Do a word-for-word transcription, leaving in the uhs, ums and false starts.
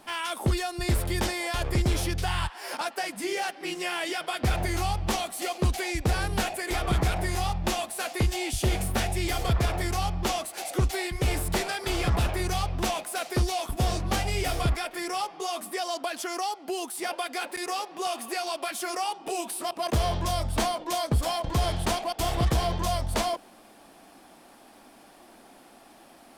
Охуенные скины, а ты нищета. Отойди от меня, я богатый Roblox, ёбнутый донатер. Я богатый Roblox, а ты нищий. Кстати, я богатый Roblox, с крутыми скинами. Я богатый Roblox, а ты лох, World Money. Я богатый Roblox, сделал большой Robux. Я богатый Roblox, сделал большой Robux. Roblox, Roblox, Roblox, Roblox, Roblox.